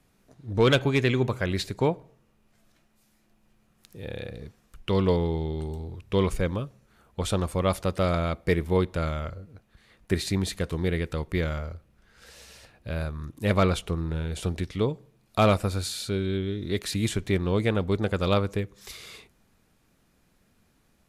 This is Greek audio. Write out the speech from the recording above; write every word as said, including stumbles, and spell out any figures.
Μπορεί να ακούγεται λίγο μπακαλίστικο ε, το, όλο, το όλο θέμα όσον αφορά αυτά τα περιβόητα τρία κόμμα πέντε εκατομμύρια για τα οποία ε, έβαλα στον, στον τίτλο, αλλά θα σας εξηγήσω τι εννοώ για να μπορείτε να καταλάβετε